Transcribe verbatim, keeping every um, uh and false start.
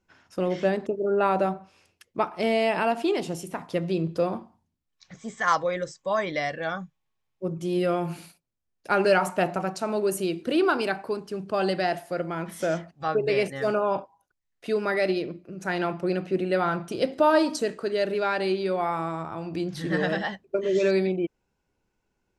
Sono completamente crollata. Ma eh, alla fine, cioè, si sa chi ha vinto? Si sa, vuoi lo spoiler? Oddio. Allora, aspetta, facciamo così. Prima mi racconti un po' le performance, Va quelle che bene. sono più magari, sai, no, un pochino più rilevanti, e poi cerco di arrivare io a, a un vincitore, secondo quello che mi dici.